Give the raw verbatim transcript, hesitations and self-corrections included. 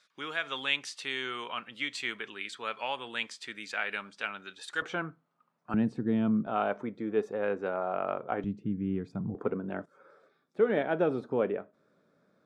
We will have the links to, on YouTube at least, we'll have all the links to these items down in the description. On Instagram, uh, if we do this as uh, I G T V or something, we'll put them in there. So anyway, I thought it was a cool idea.